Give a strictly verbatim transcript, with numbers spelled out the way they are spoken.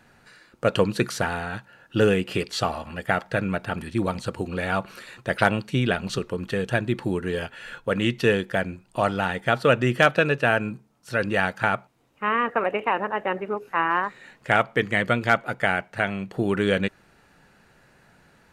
ประถมศึกษาเลยเขตสองนะครับท่านมาทำอยู่ที่วังสะพุงแล้วแต่ครั้งที่หลังสุดผมเจอท่านที่ภูเรือวันนี้เจอกันออนไลน์ครับสวัสดีครับท่านอาจารย์สรัญญาครับค่ะสวัสดีค่ะท่านอาจารย์พิภพค่ะครับเป็นไงบ้างครับอากาศทางภูเรือใน